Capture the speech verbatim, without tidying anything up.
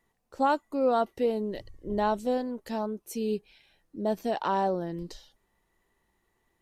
Clark grew up in Navan County, Merthyr Island.